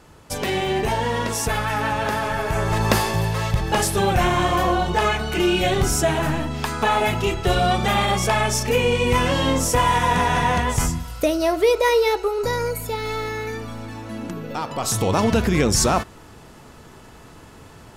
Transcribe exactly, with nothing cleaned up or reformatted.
Esperança, Pastoral da Criança, para que todas as crianças tenham vida em abundância. A Pastoral da Criança